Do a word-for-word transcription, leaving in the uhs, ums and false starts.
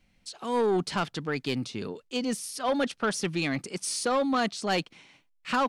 so tough to break into. It is so much perseverance. It's so much like, how